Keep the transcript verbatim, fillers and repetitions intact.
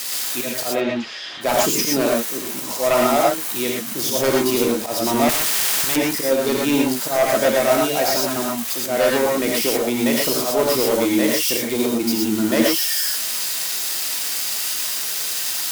ihr Talent gab zu tun Koranar, ihr Zohar ihr Azmama, մենք գրգին քաղաքապետարանի այս անգամ կարևոր մեկ ժողովի մեջ, գլխավոր ժողովի մեջ, շրջգլուխի մեջ